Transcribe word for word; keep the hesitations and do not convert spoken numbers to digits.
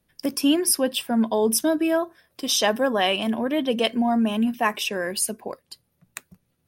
The team switched from Oldsmobile to Chevrolet in order to get more manufacturer support.